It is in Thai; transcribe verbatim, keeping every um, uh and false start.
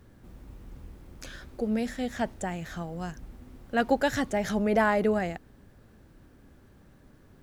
กูไม่เคยขัดใจเขาอะแล้วกูก็ขัดใจเขาไม่ได้ด้วยอะ